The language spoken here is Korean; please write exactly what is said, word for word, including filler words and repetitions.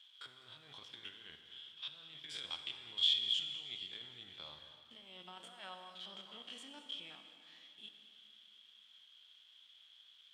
그 하는 것들을 하나님 뜻에 맡기는 것이 순종이기 때문입니다. 네, 맞아요. 저도 그렇게 생각해요. 이,